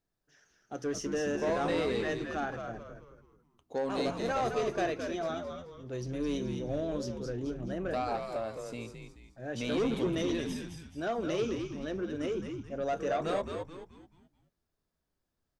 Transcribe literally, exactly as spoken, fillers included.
A torcida dá um pé do cara, cara. Qual ah, o lateral, aquele carequinha lá, em dois mil e onze, por ali, não lembra? Tá, tá, sim. É, acho que é o Ney. Não, o Ney, não lembra do Ney? Era o lateral. Não.